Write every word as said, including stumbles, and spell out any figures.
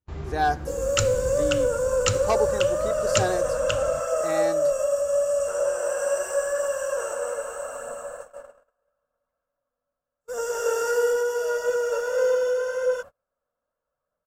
that the Republicans will keep the Senate and